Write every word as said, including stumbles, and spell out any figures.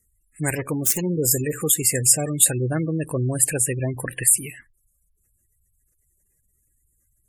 Me reconocieron desde lejos y se alzaron saludándome con muestras de gran cortesía.